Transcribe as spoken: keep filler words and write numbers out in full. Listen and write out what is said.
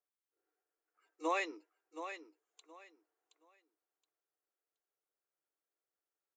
neun, neun, neun, neun.